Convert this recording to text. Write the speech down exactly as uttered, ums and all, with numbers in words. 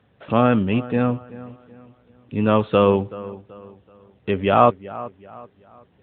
fun, meet them. You know, so if y'all